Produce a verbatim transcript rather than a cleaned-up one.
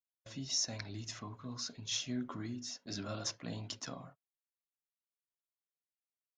Duffy sang lead vocals and Sheer Greed, as well as playing guitar.